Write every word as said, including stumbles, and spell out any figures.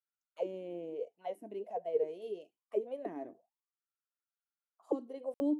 é, nessa brincadeira aí, terminaram. Rodrigo